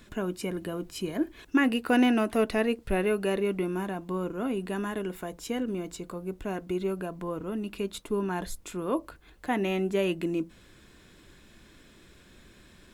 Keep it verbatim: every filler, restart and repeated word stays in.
prauchiel gauchiel ma gikone notho tarik prariyo gariyo dwe mar aboro higa mar eluf achiel mia ochiko gi prabiriyo gaboro nikech tuo mar strok ka ne en jahigni